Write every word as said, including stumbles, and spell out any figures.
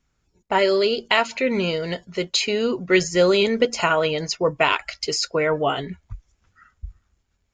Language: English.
By late afternoon, the two Brazilian battalions were back to square one.